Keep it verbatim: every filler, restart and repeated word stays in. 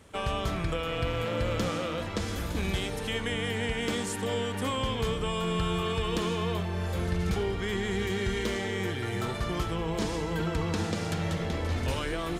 Nitkimiz tutuldu, bu bir yoktu. O yan